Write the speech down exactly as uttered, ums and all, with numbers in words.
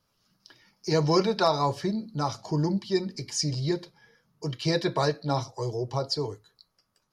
Er wurde daraufhin nach Kolumbien exiliert und kehrte bald nach Europa zurück.